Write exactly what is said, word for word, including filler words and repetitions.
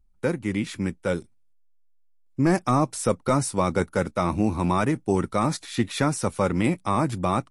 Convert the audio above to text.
तर गिरीश मित्तल। मैं आप सबका स्वागत करता हूं हमारे पॉडकास्ट शिक्षा सफर में। आज बात